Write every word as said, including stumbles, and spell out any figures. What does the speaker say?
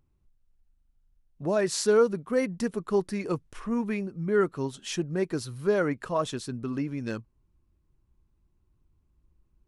Why, sir, the great difficulty of proving miracles should make us very cautious in believing them.